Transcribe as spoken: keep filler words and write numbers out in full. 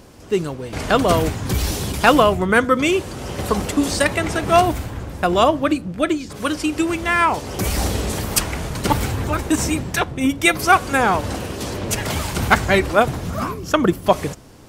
thing away. Hello. Hello, remember me? From two seconds ago? Hello? What, he, what, he, what is he doing now? What is he doing? He gives up now. Alright, well, somebody fucking...